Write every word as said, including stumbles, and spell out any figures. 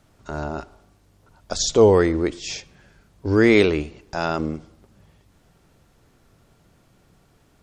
uh, a story which really um,